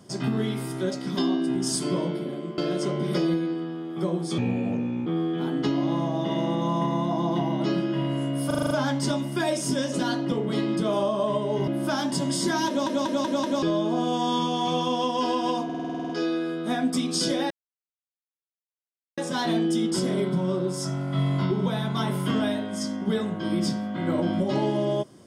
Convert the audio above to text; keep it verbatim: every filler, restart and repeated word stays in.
There's a grief that can't be spoken. There's a pain goes on and on. Phantom faces at the window, phantom shadow, empty chairs at empty tables where my friends will meet no more.